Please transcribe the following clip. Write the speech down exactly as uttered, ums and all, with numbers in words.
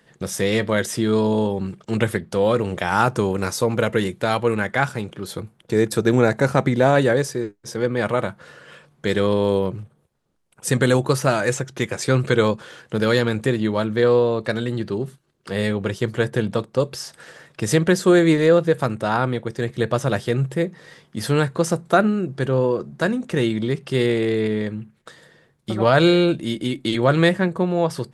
No sé, puede haber sido un reflector, un gato, una sombra proyectada por una caja incluso. Que de hecho tengo una caja apilada y a veces se ve media rara. Pero siempre le busco esa, esa explicación, pero no te voy a mentir, yo igual veo canales en YouTube, eh, por ejemplo este, el Doc Tops, que siempre sube videos de fantasmas y cuestiones que le pasa a la gente, y son unas cosas tan, pero tan increíbles que igual, y- y- igual me dejan como asustado.